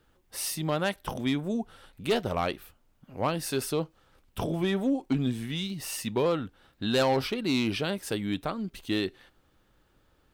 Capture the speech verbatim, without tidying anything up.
Simonac, trouvez-vous get a life. Ouais, c'est ça. Trouvez-vous une vie, cibole. Lâchez les gens que ça lui tente, puis que